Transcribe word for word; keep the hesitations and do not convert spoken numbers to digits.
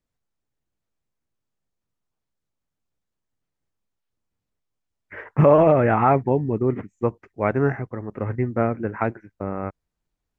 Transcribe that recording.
اه يا عم، هم دول بالظبط. وبعدين احنا كنا مترهنين بقى قبل الحجز،